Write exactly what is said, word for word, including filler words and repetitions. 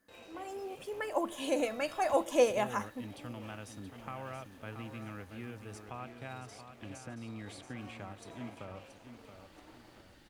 ไม่ พี่ไม่โอเค ไม่ค่อยโอเคอะค่ะ Or Internal Medicine Power Up by leaving a review of this podcast and sending your screenshot to info